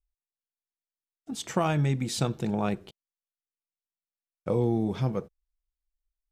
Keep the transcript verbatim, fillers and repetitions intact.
Let's try maybe something like, oh, how about